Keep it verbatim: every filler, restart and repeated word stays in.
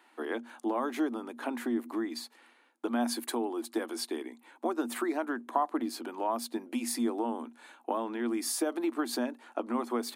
area, larger than the country of Greece. The massive toll is devastating. More than three hundred properties have been lost in B C alone, while nearly seventy percent of Northwest